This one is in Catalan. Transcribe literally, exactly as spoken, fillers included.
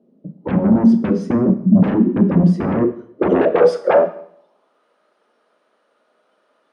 com una espècie de potencial per la pesca.